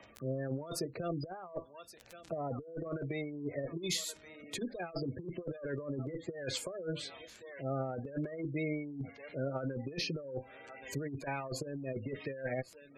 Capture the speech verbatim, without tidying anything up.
And once it comes out, once it comes uh, there are going to be at least two thousand people that are going to get theirs first. Uh, there may be uh, an additional three thousand that get there